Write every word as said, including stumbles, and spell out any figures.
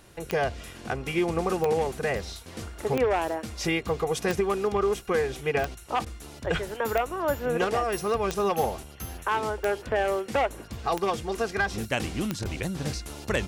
Que em digui un número de l'u al tres. Què com... diu ara? Sí, com que vostès diuen números, doncs pues, mira... Oh, això és una broma o és una veritat? No, no, és de debò, és de debò. Ah, doncs el dos. El dos, moltes gràcies. De dilluns a divendres, prem